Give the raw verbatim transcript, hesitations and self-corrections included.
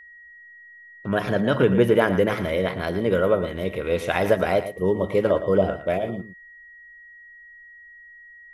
طب ما احنا بناكل البيتزا دي عندنا احنا ايه، احنا عايزين نجربها من هناك يا باشا، عايز ابقى قاعد في روما كده واكلها، فاهم؟